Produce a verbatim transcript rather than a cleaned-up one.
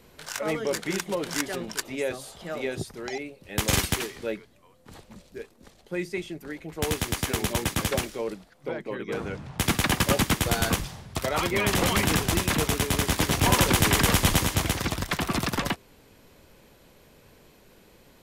I mean, but beast mode's using D S D S three and like like the PlayStation three controllers and still don't don't go to don't go together. That's bad. But I'm getting to use the lead because of the